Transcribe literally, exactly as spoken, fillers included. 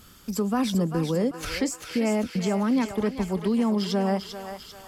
bardzo ważne były wszystkie działania, które powodują, że